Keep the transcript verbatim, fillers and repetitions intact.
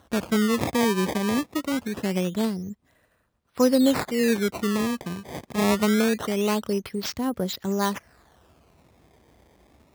but from this day we shall not forget each other again. For the mysteries which unite us are of a nature likely to establish a lasting